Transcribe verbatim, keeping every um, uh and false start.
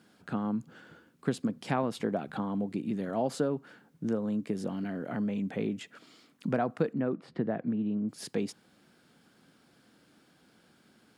com. chris mcallister dot com will get you there also. The link is on our, our main page. But I'll put notes to that meeting space.